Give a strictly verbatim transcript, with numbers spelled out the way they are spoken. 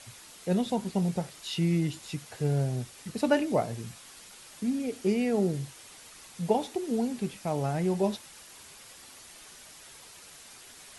Eu não sou uma pessoa muito artística, eu sou da linguagem. E eu gosto muito de falar e eu gosto